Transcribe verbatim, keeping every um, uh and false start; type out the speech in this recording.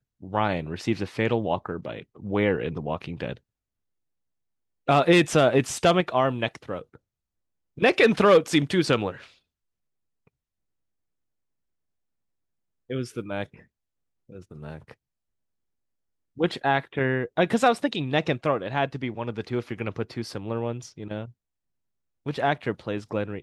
Ryan receives a fatal walker bite. Where in The Walking Dead? Uh, it's uh, it's stomach, arm, neck, throat. Neck and throat seem too similar. It was the neck. It was the neck. Which actor? Because uh, I was thinking neck and throat. It had to be one of the two if you're gonna put two similar ones, you know? Which actor plays Glenn Re